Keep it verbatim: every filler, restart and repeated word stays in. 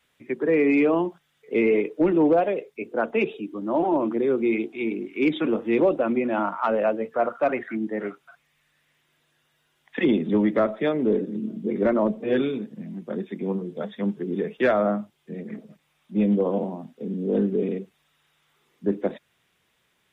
Este predio, eh, un lugar estratégico, ¿no? Creo que eh, eso los llevó también a, a, a despertar ese interés. Sí, la ubicación del, del Gran Hotel eh, me parece que es una ubicación privilegiada, eh, viendo el nivel de, de estación